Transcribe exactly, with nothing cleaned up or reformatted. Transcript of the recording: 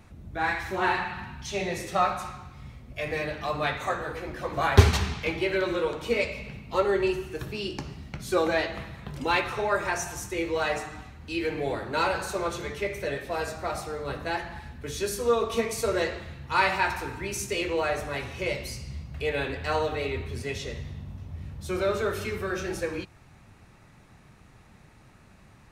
Back flat, chin is tucked, and then uh, my partner can come by and give it a little kick underneath the feet so that my core has to stabilize even more. Not so much of a kick that it flies across the room like that, but it's just a little kick so that I have to restabilize my hips in an elevated position. So those are a few versions that we